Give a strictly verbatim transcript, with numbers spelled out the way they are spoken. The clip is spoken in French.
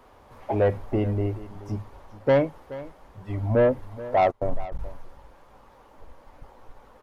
Les bénédictins du mont Tazon.